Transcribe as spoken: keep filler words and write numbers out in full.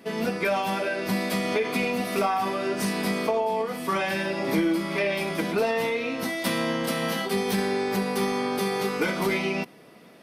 In the garden, picking flowers for a friend who came to play. The Queen